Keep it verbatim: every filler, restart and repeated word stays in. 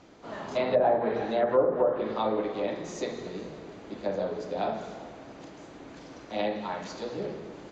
and that I would never work in Hollywood again simply because I was deaf, and I'm still here.